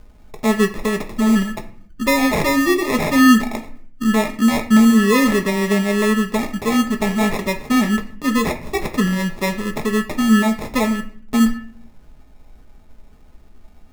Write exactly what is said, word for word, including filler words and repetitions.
every fourth planet. They are so little ashamed that not many years ago when a lady got drunk at the house of a friend was expecting them for her to return next day, and